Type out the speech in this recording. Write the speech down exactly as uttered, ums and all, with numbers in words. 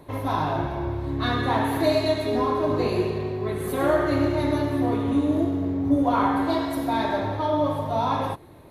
five. And that fadeth not away, reserved in heaven for you who are kept by the power of God